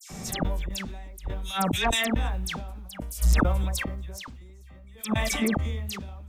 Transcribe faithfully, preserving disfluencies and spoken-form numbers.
Smoking like them a blind random. Some I can just face in the magic kingdom.